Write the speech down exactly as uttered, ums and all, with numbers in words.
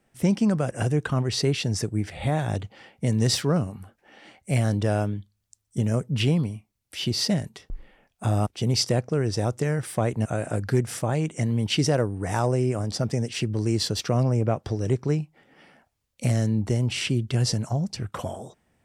thinking about other conversations that we've had in this room. And, um, you know, Jamie, she's sent. Uh, Jenny Steckler is out there fighting a, a good fight. And I mean, she's at a rally on something that she believes so strongly about politically. And then she does an altar call.